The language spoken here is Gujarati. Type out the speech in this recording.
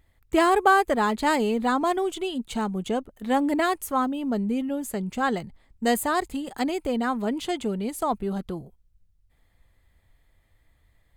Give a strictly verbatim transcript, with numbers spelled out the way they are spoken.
ત્યારબાદ રાજાએ રામાનુજની ઈચ્છા મુજબ રંગનાથસ્વામી મંદિરનું સંચાલન દસારથી અને તેના વંશજોને સોંપ્યું હતું.